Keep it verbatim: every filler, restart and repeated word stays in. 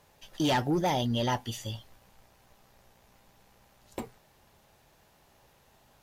y aguda en el ápice.